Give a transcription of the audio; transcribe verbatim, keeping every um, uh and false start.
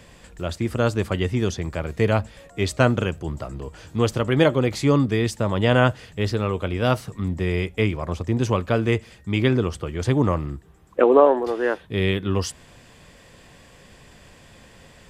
Las cifras de fallecidos en carretera están repuntando. Nuestra primera conexión de esta mañana es en la localidad de Eibar. Nos atiende su alcalde, Miguel de los Toyos. Egunon. Egunon, buenos días. Eh, los